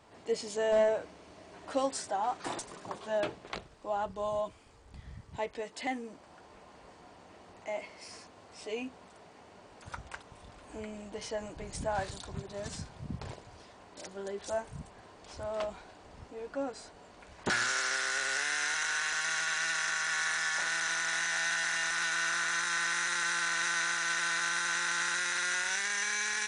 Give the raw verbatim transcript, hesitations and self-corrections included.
This is a cold start of the Huabo Hyper ten S C, and this hasn't been started in a couple of days, bit of a leafer, so here it goes.